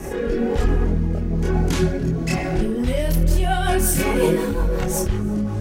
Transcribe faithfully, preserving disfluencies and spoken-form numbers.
Lift your sails.